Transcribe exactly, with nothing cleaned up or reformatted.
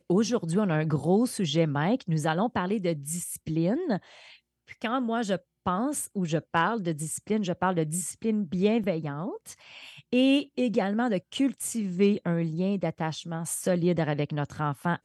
Aujourd'hui, on a un gros sujet, Mike. Nous allons parler de discipline. Puis quand moi, je pense ou je parle de discipline, je parle de discipline bienveillante et également de cultiver un lien d'attachement solide avec notre enfant